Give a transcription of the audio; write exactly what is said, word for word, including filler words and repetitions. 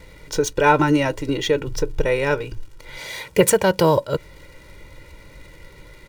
správanie a tie nežiaduce prejavy. Keď sa táto